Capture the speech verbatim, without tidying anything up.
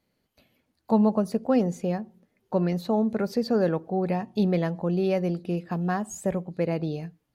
Como consecuencia, comenzó un proceso de locura y melancolía del que jamás se recuperaría.